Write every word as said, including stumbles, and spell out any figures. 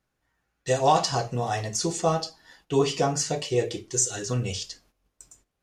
Der Ort hat nur eine Zufahrt, Durchgangsverkehr gibt es also nicht.